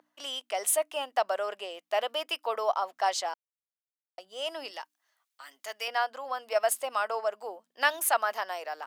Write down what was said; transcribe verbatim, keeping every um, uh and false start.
ಇಲ್ಲಿ ಕೆಲ್ಸಕ್ಕೆ ಅಂತ ಬರೋರ್ಗೆ ತರಬೇತಿ ಕೊಡೋ ಅವಕಾಶ ಏನೂ ಇಲ್ಲ. ಅಂಥದ್ದೇನಾದ್ರೂ ಒಂದ್ ವ್ಯವಸ್ಥೆ ಮಾಡೋವರ್ಗೂ ನಂಗ್ ಸಮಾಧಾನ ಇರಲ್ಲ.